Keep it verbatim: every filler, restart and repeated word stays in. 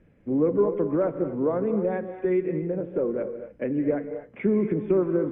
liberal progressive running that state in Minnesota, and you got true conservatives